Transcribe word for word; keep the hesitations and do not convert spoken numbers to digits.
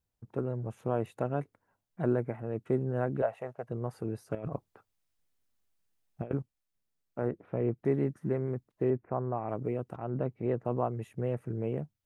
ابتدى المشروع يشتغل. قال لك احنا نبتدي نرجع شركة النصر للسيارات. حلو. في- فيبتدي تلم، تبتدي تصنع عربيات عندك، هي طبعا مش مية في المية.